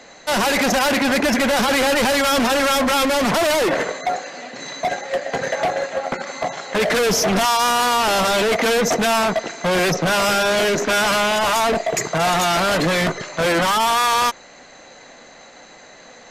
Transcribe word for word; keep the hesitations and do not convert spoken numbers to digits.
Hare Krishna, Hare Krishna, Krishna Krishna, Hare Hare, Hare Ram, Hare Ram, Ram Ram, Hare Hare. Hare Krishna, Hare Krishna, Krishna Krishna, Hare Hare, Hare Ram.